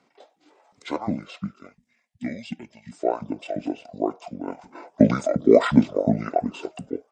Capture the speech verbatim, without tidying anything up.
Generally speaking, those who find themselves as right to live believe abortion is morally unacceptable.